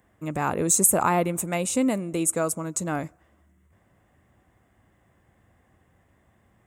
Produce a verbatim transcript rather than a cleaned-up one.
about. It was just that I had information and these girls wanted to know.